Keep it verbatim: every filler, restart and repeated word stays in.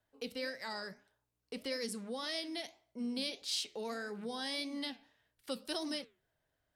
If there are, if there is one niche or one fulfillment